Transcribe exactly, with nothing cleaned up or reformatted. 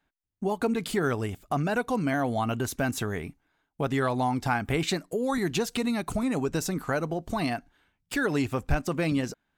Welcome to Curaleaf, a medical marijuana dispensary. Whether you're a longtime patient or you're just getting acquainted with this incredible plant, Curaleaf of Pennsylvania is